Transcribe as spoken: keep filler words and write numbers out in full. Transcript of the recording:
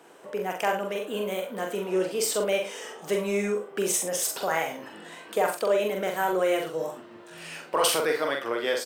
που να κάνουμε είναι να δημιουργήσουμε the new business plan. Και αυτό είναι μεγάλο έργο. Πρόσφατα είχαμε εκλογές